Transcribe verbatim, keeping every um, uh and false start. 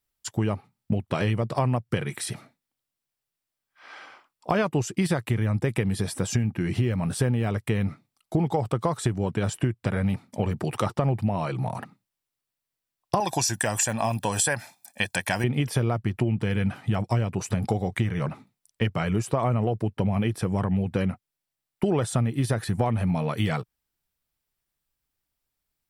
iskuja, mutta eivät anna periksi. Ajatus isäkirjan tekemisestä syntyi hieman sen jälkeen, kun kohta kaksivuotias tyttäreni oli putkahtanut maailmaan. Alkusykäyksen antoi se, että kävin itse läpi tunteiden ja ajatusten koko kirjon, epäilystä aina loputtomaan itsevarmuuteen, tullessani isäksi vanhemmalla iällä.